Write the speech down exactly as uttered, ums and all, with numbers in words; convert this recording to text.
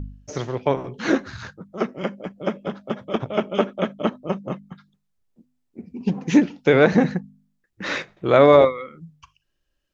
في الحوض. تمام. اللي هو